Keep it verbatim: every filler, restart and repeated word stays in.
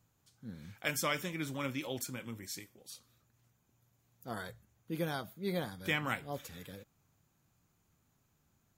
Hmm. And so I think it is one of the ultimate movie sequels. All right. You can have, you can have it. Damn right. I'll take it.